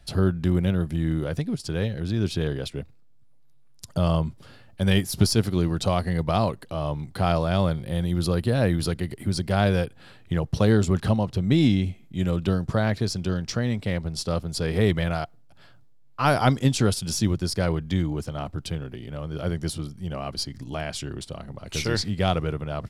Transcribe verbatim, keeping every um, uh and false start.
heard do an interview. I think it was today. It was either today or yesterday. Um, and they specifically were talking about um, Kyle Allen, and he was like, yeah, he was like, a, he was a guy that, you know, players would come up to me, you know, during practice and during training camp and stuff, and say, hey, man, I. I, I'm interested to see what this guy would do with an opportunity, you know. And I think this was, you know, obviously last year he was talking about because sure. he got a bit of an